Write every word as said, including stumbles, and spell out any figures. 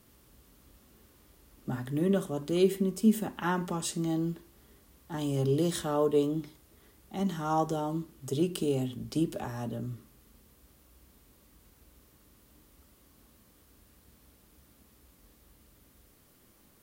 Maak nu nog wat definitieve aanpassingen aan je lichaamshouding en haal dan drie keer diep adem.